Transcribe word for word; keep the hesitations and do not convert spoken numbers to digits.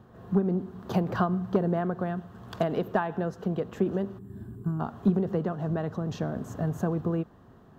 women can come get a mammogram, and if diagnosed can get treatment, uh, even if they don't have medical insurance. And so we believe